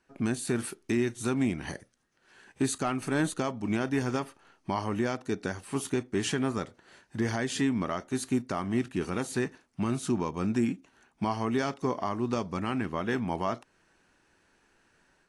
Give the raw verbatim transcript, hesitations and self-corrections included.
میں صرف ایک زمین ہے۔ اس کانفرنس کا بنیادی ہدف ماحولیات کے تحفظ کے پیش نظر رہائشی مراکز کی تعمیر کی غرض سے منصوبہ بندی، ماحولیات کو آلودہ بنانے والے مواد